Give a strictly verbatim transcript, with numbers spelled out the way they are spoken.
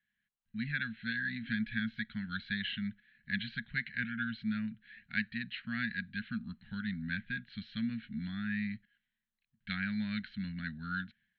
We had a very fantastic conversation, and just a quick editor's note, I did try a different recording method, so some of my dialogue, some of my words